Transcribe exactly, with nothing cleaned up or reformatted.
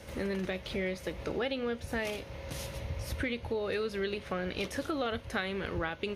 And then back here is like the wedding website. It's pretty cool. It was really fun. It took a lot of time wrapping